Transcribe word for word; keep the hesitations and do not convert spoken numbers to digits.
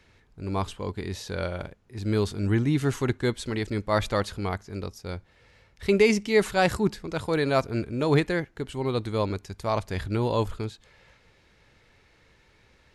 Normaal gesproken is, uh, is Mills een reliever voor de Cubs, maar die heeft nu een paar starts gemaakt. En dat uh, ging deze keer vrij goed, want hij gooide inderdaad een no-hitter. Cubs wonnen dat duel met twaalf tegen nul overigens.